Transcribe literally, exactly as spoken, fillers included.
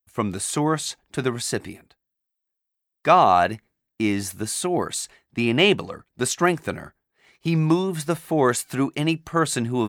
from the source to the recipient. God is the source, the enabler, the strengthener. He moves the force through any person who